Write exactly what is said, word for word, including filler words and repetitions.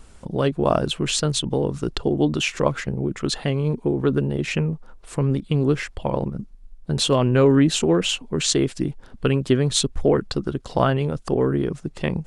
Likewise were sensible of the total destruction which was hanging over the nation from the English Parliament, and saw no resource or safety but in giving support to the declining authority of the king.